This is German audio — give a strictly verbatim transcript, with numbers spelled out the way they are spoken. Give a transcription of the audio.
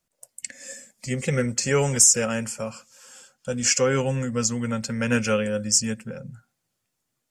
Die Implementierung ist sehr einfach, da die Steuerungen über sogenannte Manager realisiert werden.